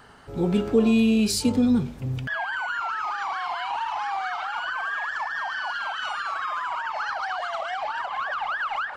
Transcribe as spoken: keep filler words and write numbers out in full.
Mobil polisi itu naman.